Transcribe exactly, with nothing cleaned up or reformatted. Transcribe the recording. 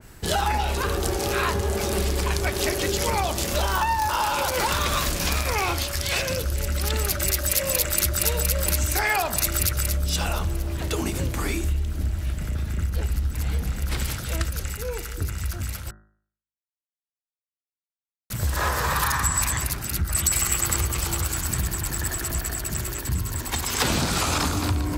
I can't get you out! Sam! Shut up. Don't even breathe.